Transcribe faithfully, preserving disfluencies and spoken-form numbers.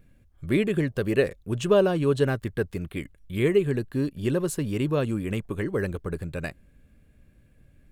வீடுகள் தவிர, உஜ்வாலா யோஜனா திட்டத்தின் கீழ் ஏழைகளுக்கு இலவச எரிவாயு இணைப்புகள் வழங்கப்படுகின்றன.